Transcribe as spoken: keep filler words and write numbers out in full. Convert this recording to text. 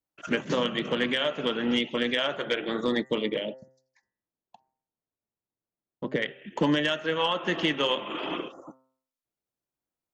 metodi collegati, guadagni collegati, bergonzoni collegati. Ok, come le altre volte chiedo